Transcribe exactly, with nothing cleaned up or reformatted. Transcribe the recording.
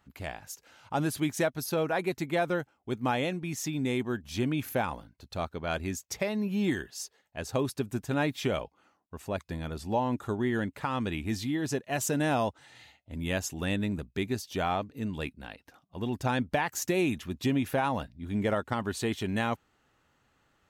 Cast. On this week's episode, I get together with my N B C neighbor Jimmy Fallon to talk about his ten years as host of The Tonight Show, reflecting on his long career in comedy, his years at S N L, and yes, landing the biggest job in late night. A little time backstage with Jimmy Fallon. You can get our conversation now.